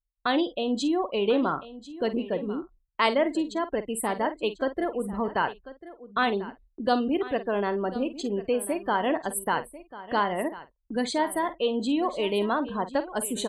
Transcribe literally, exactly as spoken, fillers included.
आणि एंजियोएडेमा कधीकधी ॲलर्जीच्या प्रतिसादात एकत्र उद्भवतात आणि गंभीर प्रकरणांमध्ये चिंतेचे कारण असतात, कारण घशाचा एंजियोएडेमा घातक असू शकतो.